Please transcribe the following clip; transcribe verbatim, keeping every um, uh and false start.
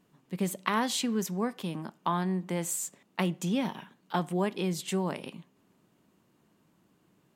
Because as she was working on this idea of what is joy,